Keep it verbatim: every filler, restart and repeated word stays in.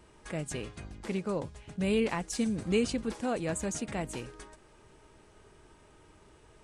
까지, 그리고 매일 아침 네 시부터 여섯 시까지.